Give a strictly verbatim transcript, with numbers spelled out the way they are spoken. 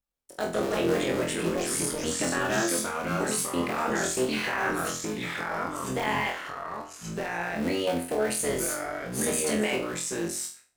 of the language in which people speak about us or speak on our behalf that reinforces systemic